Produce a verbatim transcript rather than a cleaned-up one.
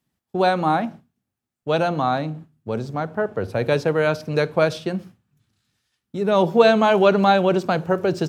Who am I? What am I? What is my purpose? Are you guys ever asking that question? You know, who am I? What am I? What is my purpose? Is